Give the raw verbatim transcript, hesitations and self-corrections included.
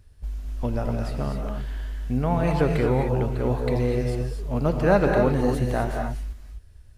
o la relación no es lo que vos, lo que vos querés, o no te da lo que vos necesitas,